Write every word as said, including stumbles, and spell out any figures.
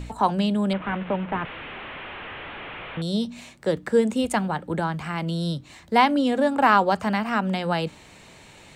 ของเมนูในความทรงจำนี้เกิดขึ้นที่จังหวัดอุดรธานีและมีเรื่องราววัฒนธรรมในวัย